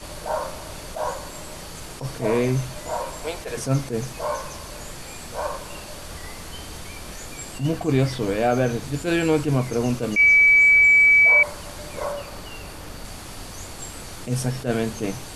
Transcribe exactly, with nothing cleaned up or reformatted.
Ok. Muy interesante. Muy curioso, eh. A ver, yo te doy una última pregunta. Exactamente.